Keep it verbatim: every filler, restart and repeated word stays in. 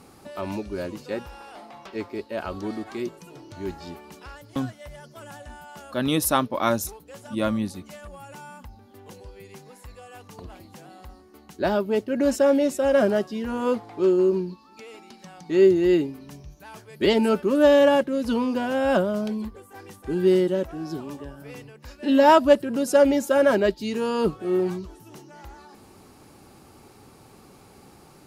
Amugu ya Richard, aka Agoduke Yoji. Can you sample us your music? Okay. La vetudo sami sara na chiro. Um. Hey hey. Beno tuvera tuzunga. Tuvera tuzunga. La vetudo sami sana na chiro. Um.